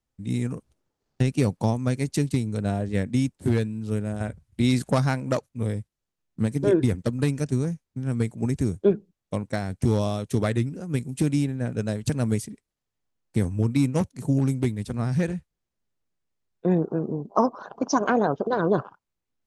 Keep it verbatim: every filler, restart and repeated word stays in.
Đi thấy kiểu có mấy cái chương trình gọi là gì à, đi thuyền rồi là đi qua hang động rồi mấy cái địa Ừ, điểm tâm linh các thứ ấy nên là mình cũng muốn đi thử. ừ, Còn cả chùa chùa Bái Đính nữa mình cũng chưa đi nên là đợt này chắc là mình sẽ kiểu muốn đi nốt cái khu Linh Bình này cho nó hết ấy. ừ, ừ, ừ. Ô, thế Tràng An là ở chỗ nào nhỉ?